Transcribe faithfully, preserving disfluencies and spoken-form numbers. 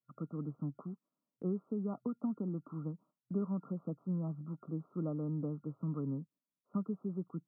autour de son cou et essaya autant qu'elle le pouvait de rentrer sa tignasse bouclée sous la laine beige de son bonnet, sans que ses écoutes